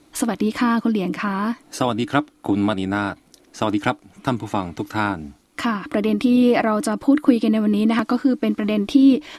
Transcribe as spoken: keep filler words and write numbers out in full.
สวัสดีค่ะคุณเหลียงคะสวัสดีครับคุณมณีนาถสวัสดีครับท่านผู้ฟังทุกท่านค่ะประเด็นที่เราจะพูดคุยกันในวันนี้นะคะก็คือเป็นประเด็นที่